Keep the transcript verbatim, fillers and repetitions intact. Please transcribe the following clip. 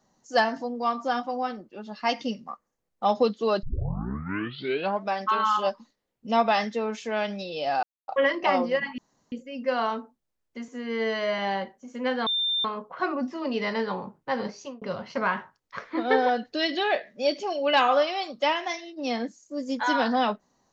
自然风光，自然风光你就是 hiking 嘛，然后会做，要不然就是，啊、要不然就是你，我能感觉你你是一个，就是就是那种嗯困不住你的那种那种性格是吧？嗯，对，就是也挺无聊的，因为你加拿大一年四季基本上有